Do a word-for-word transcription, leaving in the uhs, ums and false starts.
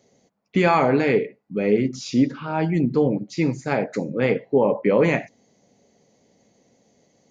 第二类为其他运动竞赛种类或表演。